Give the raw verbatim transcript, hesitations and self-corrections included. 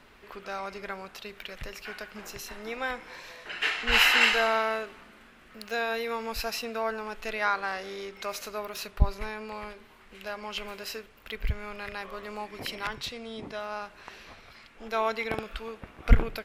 Da odigramo tri prijateljske utakmice sa njima. Mislim da, da imamo sasvim dovoljno materijala i dosta dobro se poznajemo, da možemo da se pripremimo na najbolji mogući način i da, da odigramo tu prvu utakmicu.